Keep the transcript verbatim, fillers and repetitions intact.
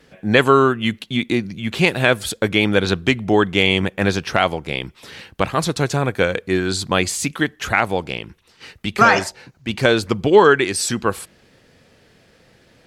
Never you you you can't have a game that is a big board game and is a travel game. But Hansa Teutonica is my secret travel game because right. because the board is super fun.